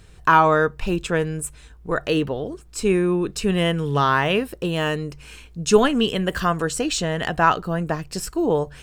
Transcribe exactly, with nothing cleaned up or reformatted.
Our patrons were able to tune in live and join me in the conversation about going back to school.